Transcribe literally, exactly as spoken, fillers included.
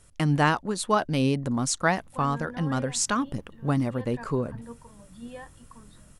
And that was what made the muskrat father and mother stop it whenever they could.